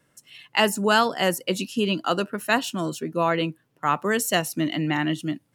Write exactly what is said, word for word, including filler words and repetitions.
as well as educating other professionals regarding proper assessment and management